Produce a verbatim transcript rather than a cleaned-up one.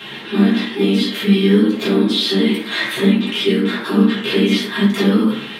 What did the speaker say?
What needs for you, don't say thank you, oh please I do.